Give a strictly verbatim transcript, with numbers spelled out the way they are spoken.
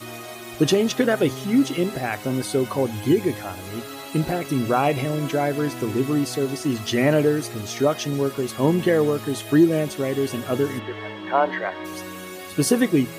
The change could have a huge impact on the so-called gig economy, impacting ride-hailing drivers, delivery services, janitors, construction workers, home care workers, freelance writers, and other independent contractors. Specifically,